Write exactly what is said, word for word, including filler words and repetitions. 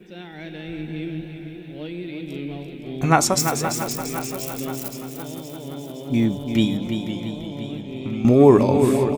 And that's us. You be more of